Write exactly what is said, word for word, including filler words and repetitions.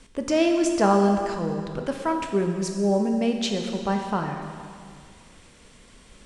The day was dull and cold, but the front room was warm and made cheerful by fire.